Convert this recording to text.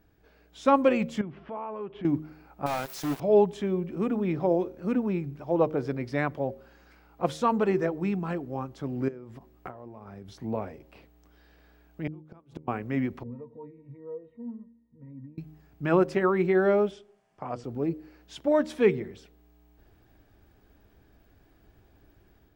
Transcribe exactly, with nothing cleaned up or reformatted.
Somebody to follow, to uh, to hold to. Who do we hold? Who do we hold up as an example of somebody that we might want to live our lives like? I mean, who comes to mind? Maybe political heroes, maybe military heroes, possibly sports figures.